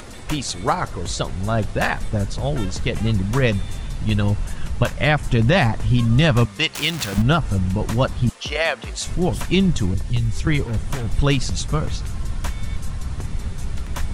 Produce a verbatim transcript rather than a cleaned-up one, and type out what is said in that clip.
piece of rock or something like that. That's always getting into bread, you know. But after that, he never bit into nothing but what he jabbed his fork into it in three or four places first.